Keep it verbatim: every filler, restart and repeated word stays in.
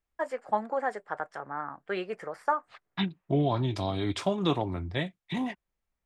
사직 권고 사직 받았잖아. 너 얘기 들었어? 오, 아니, 나 얘기 처음 들었는데?